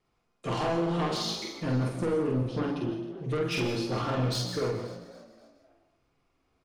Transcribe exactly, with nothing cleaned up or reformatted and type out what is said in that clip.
The hollow husk and the full in plenty, virtue is the highest good.